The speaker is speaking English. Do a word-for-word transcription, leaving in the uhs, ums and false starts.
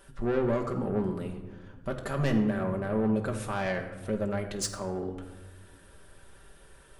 For welcome only. But come in now, and I will make a fire, for the night is cold.